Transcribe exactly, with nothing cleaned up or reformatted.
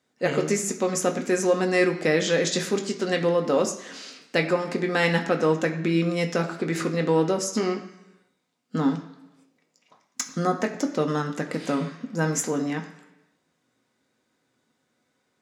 ako ty si pomyslela pri tej zlomenej ruke, že ešte furt ti to nebolo dosť, tak on keby ma aj napadol, tak by mne to ako keby furt nebolo dosť. Mm. No. No tak toto mám takéto zamyslenia.